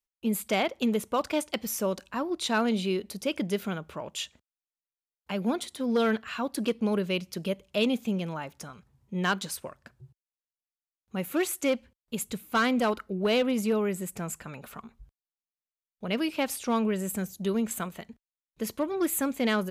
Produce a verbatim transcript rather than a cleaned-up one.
Instead, in this podcast episode, I will challenge you to take a different approach. I want you to learn how to get motivated to get anything in life done, not just work. My first tip is to find out where is your resistance coming from. Whenever you have strong resistance to doing something, there's probably something else